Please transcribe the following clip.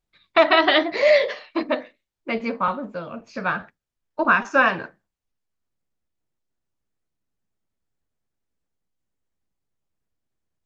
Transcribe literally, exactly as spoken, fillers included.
那就划不走是吧？不划算的。